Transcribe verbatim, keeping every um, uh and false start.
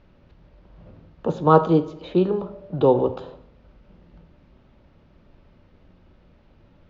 посмотреть фильм довод